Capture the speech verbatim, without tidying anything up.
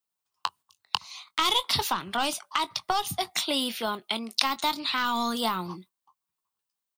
Ar y cyfan roedd adborth y cleifion yn gadarnhaol iawn.